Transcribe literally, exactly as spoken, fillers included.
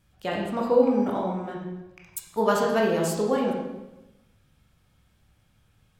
information om oavsett vad det är jag står inför.